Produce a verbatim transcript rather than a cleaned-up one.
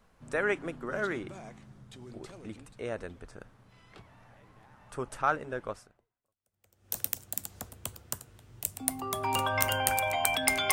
Derek McGrary. Wo liegt er denn bitte? Total in der Gosse.